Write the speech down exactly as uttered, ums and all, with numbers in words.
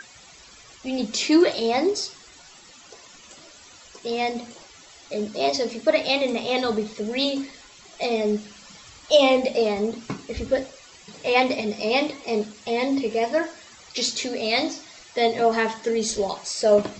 you need two ands and an and. So if you put an and and an and, it'll be three and and and. If you put and and and and and together, just two ands, then it'll have three slots. So